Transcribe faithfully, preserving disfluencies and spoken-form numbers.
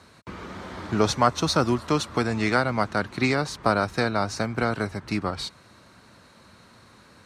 Los machos adultos pueden llegar a matar crías para hacer las hembras receptivas.